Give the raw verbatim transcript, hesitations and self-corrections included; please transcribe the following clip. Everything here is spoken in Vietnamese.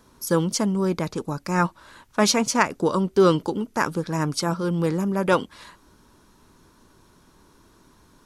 giống chăn nuôi đạt hiệu quả cao. Và trang trại của ông Tường cũng tạo việc làm cho hơn mười lăm lao động.